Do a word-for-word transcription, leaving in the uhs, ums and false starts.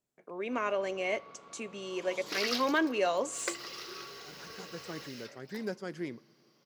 remodeling it to be like a tiny home on wheels. Oh my God, that's my dream. That's my dream. That's my dream.